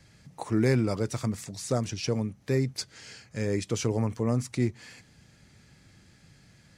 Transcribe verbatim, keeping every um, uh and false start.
כולל הרצח המפורסם של שרון טייט, אשתו של רומן פולנסקי.